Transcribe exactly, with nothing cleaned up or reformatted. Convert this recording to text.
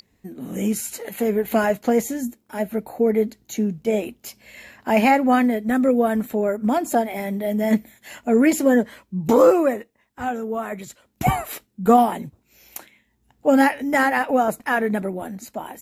Least favorite five places I've recorded to date. I had one at number one for months on end, and then a recent one blew it out of the water, just poof, gone. Well, not, not, well, out of number one spots.